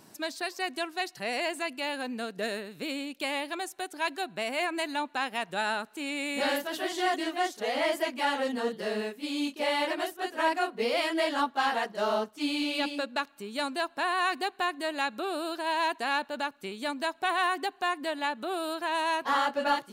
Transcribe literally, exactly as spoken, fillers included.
Me cherchet dur vech trez a ger no de viker mes petra gobern e lamparador ti. Me cherchet dur vech trez a ger no de viker mes petra gobern e lamparador ti. Un peu parti yonder parc de parc de la bourrate, un peu parti yonder parc de parc de la bourrate, un peu parti